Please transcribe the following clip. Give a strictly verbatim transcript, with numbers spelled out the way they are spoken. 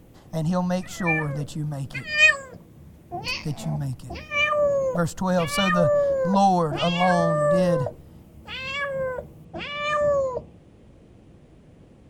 and He'll make sure that you make it. That you make it. Verse twelve, so the Lord alone did